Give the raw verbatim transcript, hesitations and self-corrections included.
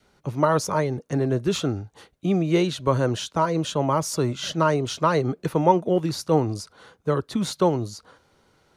of Maris Ayin, and in addition, Im yesh bahem shtayim shel masay shnayim shnayim, if among all these stones there are two stones